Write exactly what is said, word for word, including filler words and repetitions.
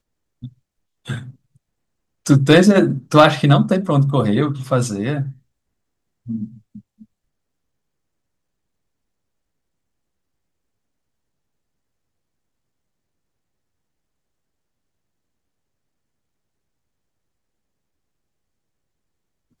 Tu, tens, tu acha que não tem pra onde correr, o que fazer?